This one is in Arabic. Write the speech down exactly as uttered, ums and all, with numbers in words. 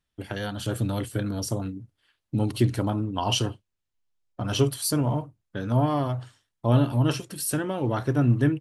الحقيقة أنا شايف إن هو الفيلم مثلا ممكن كمان عشرة. أنا شفته في السينما أه لأن هو هو أنا هو أنا شفته في السينما وبعد كده ندمت